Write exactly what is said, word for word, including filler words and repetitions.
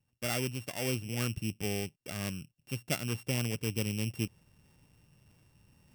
but I would just always warn people um, just to understand what they're getting into.